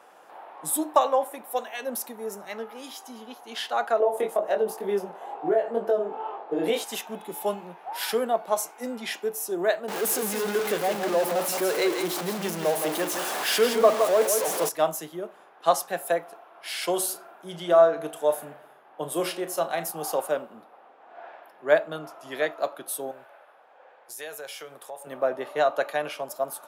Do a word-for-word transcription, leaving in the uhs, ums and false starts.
Super Laufweg von Adams gewesen. Ein richtig, richtig starker Laufweg von Adams gewesen. Redmond dann richtig gut gefunden. Schöner Pass in die Spitze. Redmond ist in diese Lücke reingelaufen. Hat sich gedacht, ey, ich nehme diesen Laufweg jetzt. Schön überkreuzt auf das Ganze hier. Pass perfekt. Schuss ideal getroffen. Und so steht es dann eins null Southampton. Redmond direkt abgezogen. Sehr, sehr schön getroffen. Den Ball, De Gea hat da keine Chance ranzukommen.